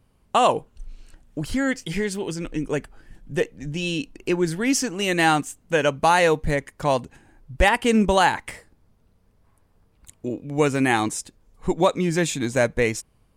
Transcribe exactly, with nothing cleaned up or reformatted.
Oh, here's here's what was in, like the the it was recently announced that a biopic called Back in Black was announced. What musician is that based?